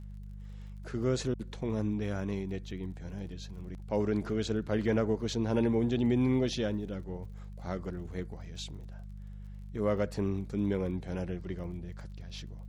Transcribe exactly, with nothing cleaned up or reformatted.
그것을 통한 내 안의 내적인 변화에 대해서는 우리 바울은 그것을 발견하고 그것은 하나님을 온전히 믿는 것이 아니라고 과거를 회고하였습니다. 이와 같은 분명한 변화를 우리 가운데 갖게 하시고